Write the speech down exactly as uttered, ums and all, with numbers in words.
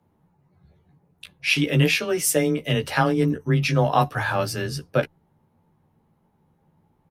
She initially sang in Italian regional opera houses but